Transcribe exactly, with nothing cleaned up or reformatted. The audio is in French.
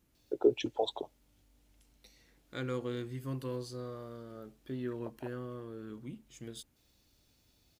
Comme tu le penses, quoi. Alors, euh, vivant dans un pays européen, euh, oui, je me